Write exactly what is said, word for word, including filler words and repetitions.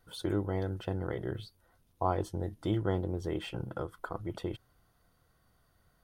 of pseudorandom generators lies in the de-randomization of computation.